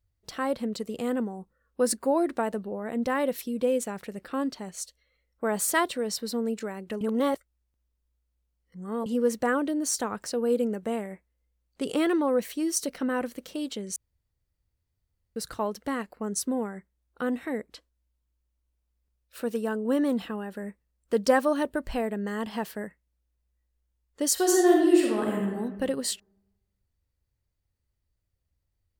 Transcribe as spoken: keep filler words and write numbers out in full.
tied him to the animal, was gored by the boar and died a few days after the contest, whereas Satyrus was only dragged along. He was bound in the stocks awaiting the bear. The animal refused to come out of the cages. It was called back once more, unhurt. For the young women, however, the devil had prepared a mad heifer. This was an unusual animal, but it was